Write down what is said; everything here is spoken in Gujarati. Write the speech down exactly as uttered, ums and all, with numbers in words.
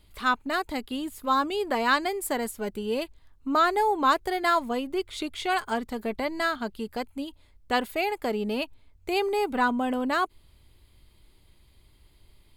સ્થાપના થકી સ્વામી દયાનંદ સરસ્વતીએ માનવમાત્રના વૈદિક શિક્ષણ અર્થઘટનના હકીકતની તરફેણ કરીને તેમને બ્રાહ્મણોના